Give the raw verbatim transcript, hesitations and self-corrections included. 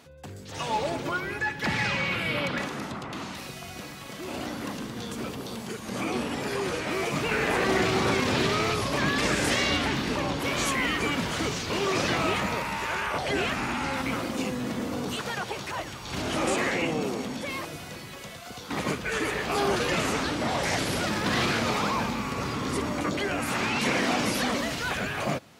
Open the game!